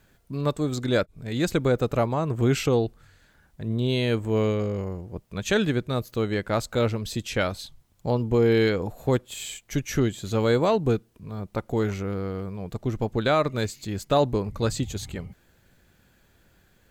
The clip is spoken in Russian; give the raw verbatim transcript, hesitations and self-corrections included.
На твой взгляд, если бы этот роман вышел не в вот, начале девятнадцатого века, а, скажем, сейчас, он бы хоть чуть-чуть завоевал бы такой же, ну, такую же популярность и стал бы он классическим?